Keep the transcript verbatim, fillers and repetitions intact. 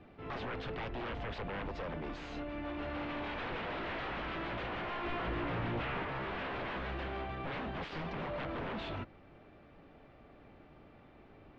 As we took out the Air Force of all its enemies. one percent of the population.